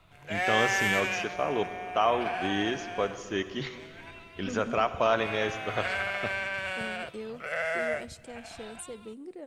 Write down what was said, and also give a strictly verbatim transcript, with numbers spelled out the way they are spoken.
Então, assim, é o que você falou. Talvez, pode ser que eles atrapalhem minha história. É, eu, eu acho que a chance é bem grande.